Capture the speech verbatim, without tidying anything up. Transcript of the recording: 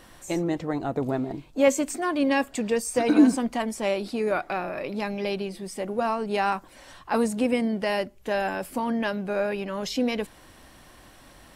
in mentoring other women? Yes, it's not enough to just say, you know, sometimes I hear uh, young ladies who said, well, yeah, I was given that uh, phone number, you know, she made a